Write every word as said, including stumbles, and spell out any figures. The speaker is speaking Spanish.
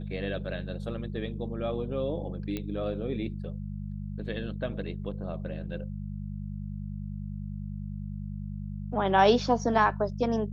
querer aprender, solamente ven cómo lo hago yo o me piden que lo haga yo y listo. Entonces ellos no están predispuestos a aprender. Bueno, ahí ya es una cuestión